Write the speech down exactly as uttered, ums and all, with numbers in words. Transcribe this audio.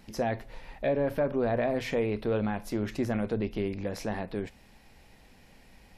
Erre február elsejétől március tizenötödikéig lesz lehetőség.